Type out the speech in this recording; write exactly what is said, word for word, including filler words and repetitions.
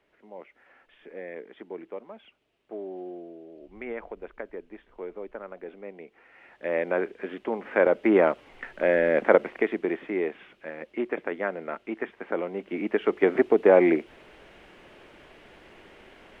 αριθμός ε, συμπολιτών μας που μη έχοντας κάτι αντίστοιχο εδώ ήταν αναγκασμένοι ε, να ζητούν θεραπεία, ε, θεραπευτικές υπηρεσίες ε, είτε στα Γιάννενα, είτε στη Θεσσαλονίκη, είτε σε οποιαδήποτε άλλη